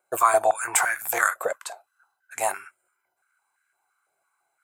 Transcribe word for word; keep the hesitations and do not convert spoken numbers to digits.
viable and try VeraCrypt. Again,